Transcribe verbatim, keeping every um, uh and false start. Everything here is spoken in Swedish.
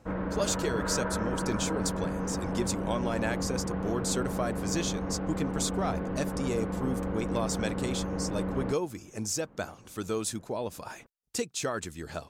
PlushCare accepts most insurance plans and gives you online access to board-certified physicians who can prescribe F D A-approved weight loss medications like Wegovy and Zepbound for those who qualify. Take charge of your health